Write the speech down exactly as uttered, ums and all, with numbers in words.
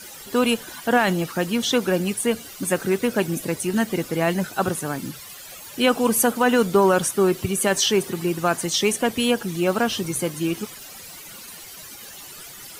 территорий, ранее входивших в границы закрытых административно-территориальных образований. И о курсах валют: доллар стоит пятьдесят шесть рублей двадцать шесть копеек, евро шестьдесят девять рублей.